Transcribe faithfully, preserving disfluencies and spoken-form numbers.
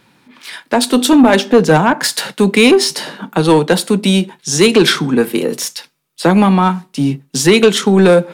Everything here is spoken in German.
Dass du zum Beispiel sagst, du gehst, also dass du die Segelschule wählst. Sagen wir mal, die Segelschule